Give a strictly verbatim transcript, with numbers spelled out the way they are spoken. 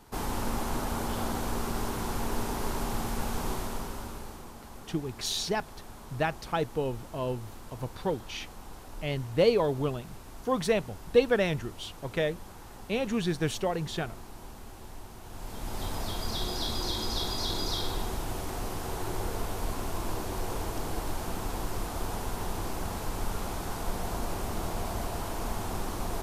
to accept that type of, of, of approach, and they are willing. For example, David Andrews, okay? Andrews is their starting center.